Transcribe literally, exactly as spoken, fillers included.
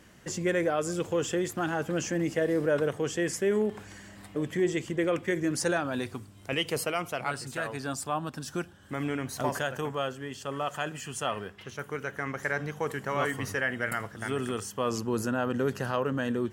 شگەلێک عزیز و خۆشەویستمان هاتوومە شوێنی کاری و برادر خۆشەویستی و و توێژێکی لەگەڵ پێک دێم. سلام علیکم. علیکە سلام سەرحالکە جان سڵامەتن شکر مەمنونم ئەو کاتەوە باش بێ ئینشەڵڵا قەلبیش و ساغ بێ. تەشەکر دەکەم بەخێرهاتنی خۆت و تەواوی بیسەرانی بەرنامەکەتان. زۆر زۆر سپاس بۆ جەنابەت لەوەی کە هاوڕێمان لەو